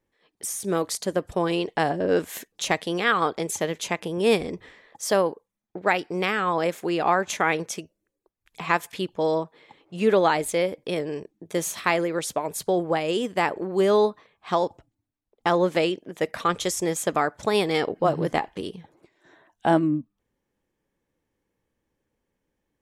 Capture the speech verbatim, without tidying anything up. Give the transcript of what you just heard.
smokes to the point of checking out instead of checking in. So right now, if we are trying to have people utilize it in this highly responsible way that will help elevate the consciousness of our planet, what mm-hmm. would that be? Um,